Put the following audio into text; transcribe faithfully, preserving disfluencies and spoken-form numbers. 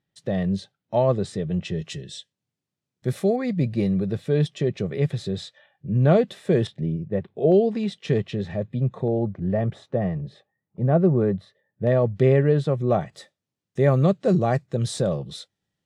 stands are the seven churches. Before we begin with the first church of Ephesus, note firstly that all these churches have been called lampstands. In other words, they are bearers of light. They are not the light themselves.